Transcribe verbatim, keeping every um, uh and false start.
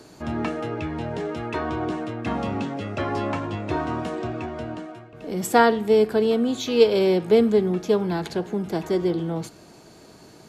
Salve cari amici e benvenuti a un'altra puntata del nostro